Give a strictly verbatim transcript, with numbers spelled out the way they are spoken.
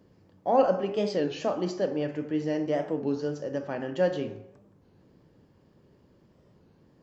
All applications shortlisted may have to present their proposals at the final judging.